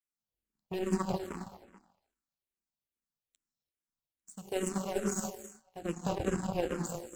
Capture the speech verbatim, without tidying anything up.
Avec